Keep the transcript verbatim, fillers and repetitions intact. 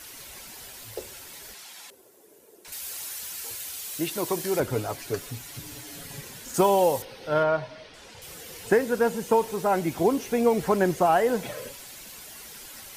Nicht nur Computer können abstürzen. So, äh, sehen Sie, das ist sozusagen die Grundschwingung von dem Seil.